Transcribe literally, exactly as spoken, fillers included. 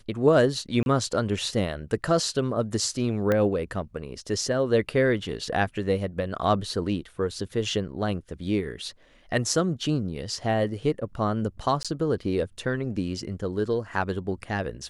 It was, you must understand, the custom of the steam railway companies to sell their carriages after they had been obsolete for a sufficient length of years, and some genius had hit upon the possibility of turning these into little habitable cabins